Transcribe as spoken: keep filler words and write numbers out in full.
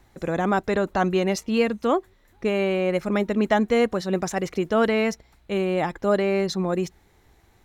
programa, pero también es cierto que de forma intermitente pues suelen pasar escritores, eh, actores, humoristas,